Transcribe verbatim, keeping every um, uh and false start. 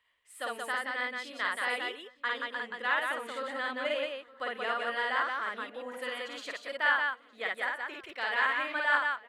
संसाधनांची नासाडी आणि अंतराळ संशोधनामुळे पर्यावरणाला हानी पोहोचण्याची शक्यता याचा तिटकारा आहे मला.